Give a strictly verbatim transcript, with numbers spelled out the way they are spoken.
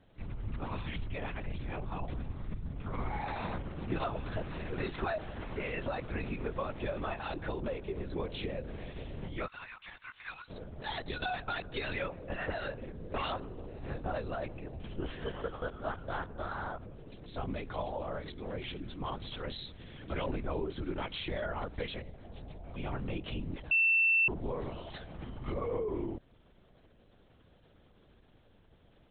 Oh, get out of this hellhole. Oh, this sweat is like drinking the vodka my uncle made in his woodshed. You know you can't refuse. And you know it might kill you. But I like it. Some may call our explorations monstrous, but only those who do not share our vision. We are making the world. Oh.